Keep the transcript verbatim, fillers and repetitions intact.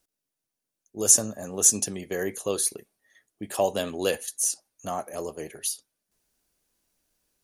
Listen and listen to me very closely. We call them lifts, not elevators.